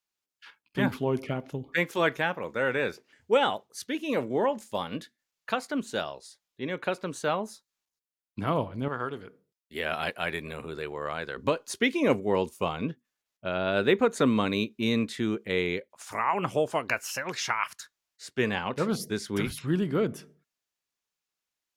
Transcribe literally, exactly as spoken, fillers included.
Pink Yeah. Floyd Capital. Pink Floyd Capital. There it is. Well, speaking of World Fund, Custom Cells. Do you know Custom Cells? No, I never heard of it. Yeah, I, I didn't know who they were either. But speaking of World Fund, uh, they put some money into a Fraunhofer Gesellschaft spin out That was this that week. was really good.